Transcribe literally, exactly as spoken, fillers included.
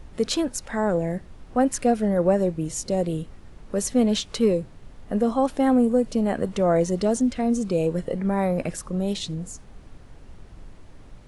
The chintz parlor, once Governor Weatherby's study, was finished too, and the whole family looked in at the doors a dozen times a day with admiring exclamations.